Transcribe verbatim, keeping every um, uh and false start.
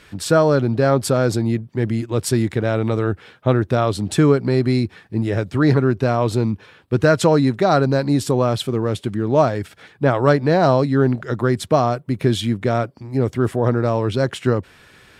and sell it and downsize, and you'd maybe, let's say you could add another one hundred thousand to it maybe, and you had three hundred thousand, but that's all you've got, and that needs to last for the rest of your life. Now, right now, you're in a great spot because you've got, you know, three or four hundred dollars extra.